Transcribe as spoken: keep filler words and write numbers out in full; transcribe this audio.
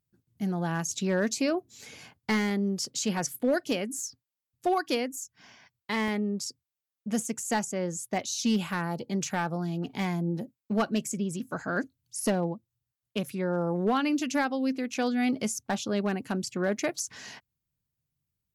in the last year or two. And she has four kids, four kids, and the successes that she had in traveling and what makes it easy for her. So if you're wanting to travel with your children, especially when it comes to road trips,